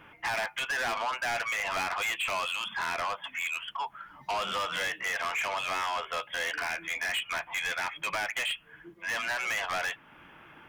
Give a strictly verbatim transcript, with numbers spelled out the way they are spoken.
تردد روان در محورهای چالوس، هرات، فیروزکوه، آزادراه تهران شمال و آزادراه قزوین، هشت مسیر رفت و برگشت، ضمناً محور